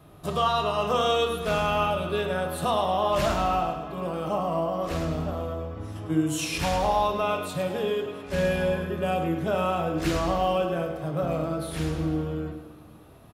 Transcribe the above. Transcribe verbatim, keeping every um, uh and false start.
Xudadan öz dərdinə çarə durayarəm, üz şamə çevir eylər ilə yaya təbəssüm.